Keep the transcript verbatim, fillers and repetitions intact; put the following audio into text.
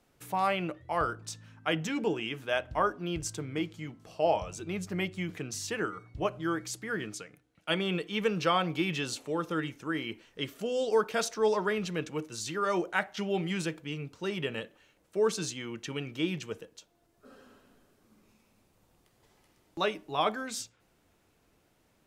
Fine art. I do believe that art needs to make you pause. It needs to make you consider what you're experiencing. I mean, even John Gage's four thirty-three, a full orchestral arrangement with zero actual music being played in it, forces you to engage with it. Light lagers?